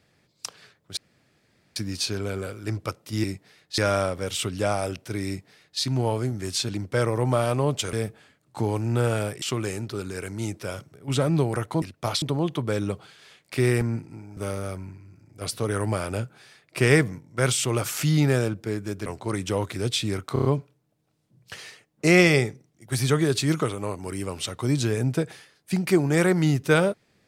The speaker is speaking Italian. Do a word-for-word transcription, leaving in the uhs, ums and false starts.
si dice, l'empatia sia verso gli altri. Si muove invece l'impero romano, cioè con il solento dell'eremita, usando un racconto, il passo molto bello che da, da storia romana, che è verso la fine del, del, del ancora i giochi da circo, e questi giochi da circo, se no moriva un sacco di gente, finché un eremita